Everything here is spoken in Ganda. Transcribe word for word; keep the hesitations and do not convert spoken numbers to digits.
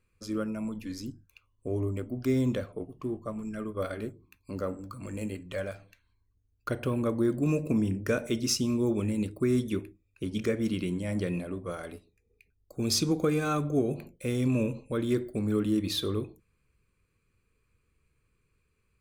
zirwa Namujuzi olwo ne gugenda okutuuka mu Nalubaale nga nga munene ddala. Katonga gwe gumu ku migga egisinga obunene ku egyo egigabirira ennyanja Nalubaale. Ku nsibuko yaagwo emu waliyo ekkuumiro ly'ebisolo